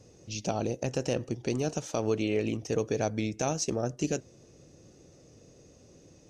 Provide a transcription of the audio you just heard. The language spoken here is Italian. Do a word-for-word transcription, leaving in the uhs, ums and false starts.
digitale è da tempo impegnata a favorire l'interoperabilità semantica